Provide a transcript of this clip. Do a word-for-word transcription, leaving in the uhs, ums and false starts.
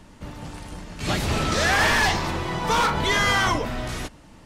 Like, yeah! Fuck you!